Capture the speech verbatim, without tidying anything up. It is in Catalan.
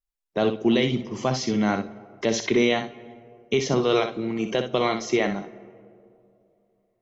del col·legi professional que es crea és el de la Comunitat Valenciana.